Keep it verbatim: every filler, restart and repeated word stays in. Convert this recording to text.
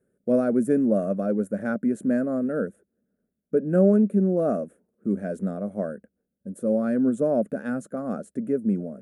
While I was in love, I was the happiest man on earth. But no one can love who has not a heart, and so I am resolved to ask Oz to give me one.